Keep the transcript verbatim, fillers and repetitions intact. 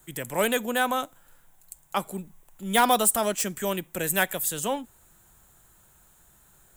и Де Бройне го няма. Ако няма да стават шампиони през някакъв сезон,